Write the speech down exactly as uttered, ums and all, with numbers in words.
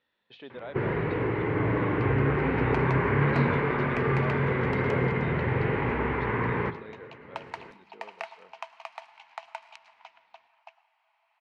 history that I found. Later, uh, between the two of us. So.